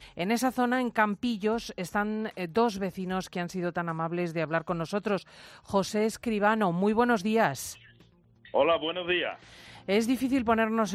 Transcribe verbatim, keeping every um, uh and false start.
En esa zona, en Campillos, están eh, dos vecinos que han sido tan amables de hablar con nosotros. José Escribano, muy buenos días. Hola, buenos días. Es difícil ponernos